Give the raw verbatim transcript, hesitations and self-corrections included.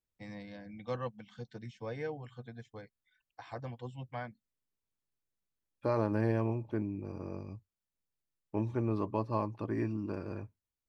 يعني يعني نجرب الخطة دي شوية والخطة دي شوية لحد ما تظبط معانا. فعلا هي ممكن آه، ممكن نظبطها عن طريق